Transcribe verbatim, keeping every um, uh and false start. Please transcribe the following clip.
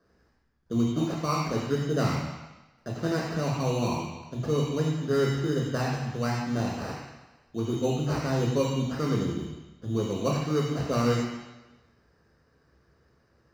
It was each spot that drifted out. I cannot tell how long, until at length there appeared a vast black mass, where the open sky above me terminated, and where the luster of the stars